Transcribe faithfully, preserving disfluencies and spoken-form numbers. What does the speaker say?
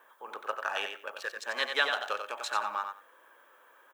untuk terkait website, misalnya dia nggak cocok sama